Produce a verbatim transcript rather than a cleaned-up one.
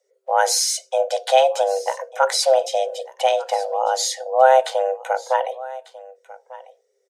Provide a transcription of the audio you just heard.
was indicating that proximity dictator was working properly.